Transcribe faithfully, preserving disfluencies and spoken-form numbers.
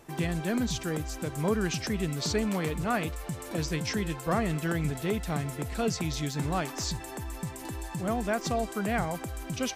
Dan demonstrates that motorists treat him the same way at night as they treated Brian during the daytime because he's using lights. Well, that's all for now. Just